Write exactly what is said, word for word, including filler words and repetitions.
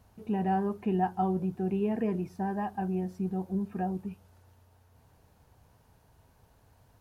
declarado que la auditoría realizada había sido un fraude.